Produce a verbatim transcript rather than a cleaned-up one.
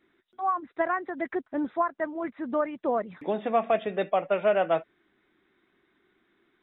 Nu am speranță decât în foarte mulți doritori. Cum se va face departajarea dacă